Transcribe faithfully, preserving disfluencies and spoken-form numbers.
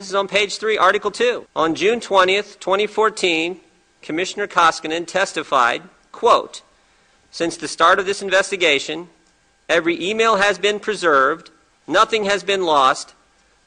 This is on page three, Article two. On June twentieth, twenty fourteen, Commissioner Koskinen testified, quote, "Since the start of this investigation, every email has been preserved, nothing has been lost,